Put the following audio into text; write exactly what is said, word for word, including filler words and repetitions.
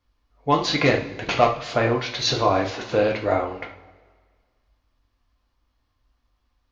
Once again, the club failed to survive the third round.